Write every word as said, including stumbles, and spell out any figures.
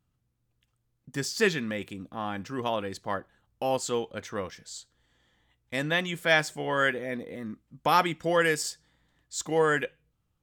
decision-making on Jrue Holiday's part, also atrocious. And then you fast forward, and, and Bobby Portis scored